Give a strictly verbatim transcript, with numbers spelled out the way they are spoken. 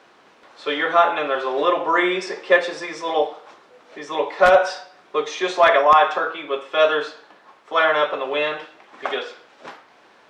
So you're hunting and there's a little breeze, it catches these little these little cuts. Looks just like a live turkey with feathers flaring up in the wind. You just